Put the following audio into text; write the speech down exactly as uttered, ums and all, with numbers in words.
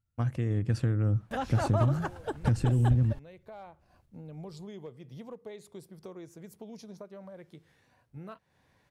Más que, que hacer, que hacer, que hacer únicamente. На яка можлива від європейського співтовариства, від Сполучених Штатів Америки, на